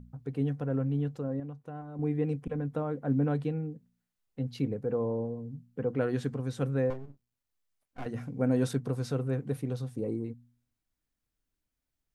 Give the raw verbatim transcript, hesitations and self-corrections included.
más pequeños para los niños todavía no está muy bien implementado, al, al menos aquí en, en Chile, pero, pero claro, yo soy profesor de, ah, ya, bueno, yo soy profesor de, de filosofía y